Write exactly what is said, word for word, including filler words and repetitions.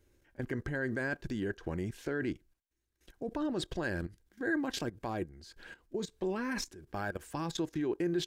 and comparing that to the year twenty thirty. Obama's plan, very much like Biden's, was blasted by the fossil fuel industry